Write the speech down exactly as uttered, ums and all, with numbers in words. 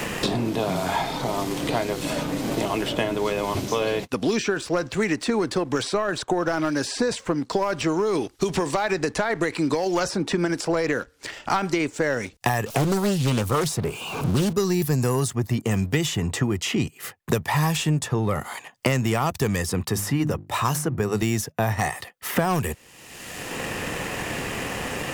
and uh, um, kind of, you know, understand the way they want to play. The Blue Shirts led three to two until Brassard scored on an assist from Claude Giroux, who provided the tie-breaking goal less than two minutes later. I'm Dave Ferry. At Emory University, we believe in those with the ambition to achieve, the passion to learn, and the optimism to see the possibilities ahead. Founded